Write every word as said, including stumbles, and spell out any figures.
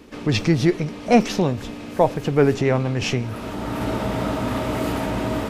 which gives you an excellent profitability on the machine.